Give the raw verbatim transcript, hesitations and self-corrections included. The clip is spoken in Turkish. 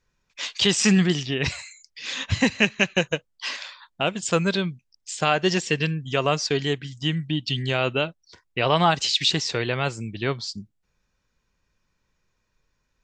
Kesin bilgi. Abi sanırım sadece senin yalan söyleyebildiğin bir dünyada yalan hariç hiçbir şey söylemezdin biliyor musun?